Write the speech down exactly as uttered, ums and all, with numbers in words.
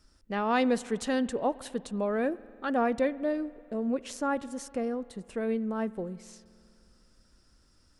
Now I must return to Oxford tomorrow, and I don't know on which side of the scale to throw in my voice.